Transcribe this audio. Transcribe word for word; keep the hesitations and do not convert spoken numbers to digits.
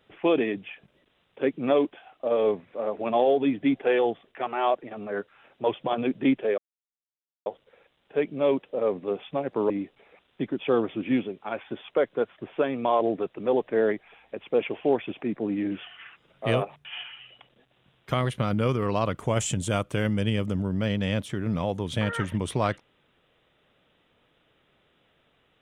footage, take note of uh, when all these details come out in their most minute detail. Take note of the sniper the Secret Service was using. I suspect that's the same model that the military and Special Forces people use. Yep. Uh, Congressman, I know there are a lot of questions out there. Many of them remain answered, and all those answers most likely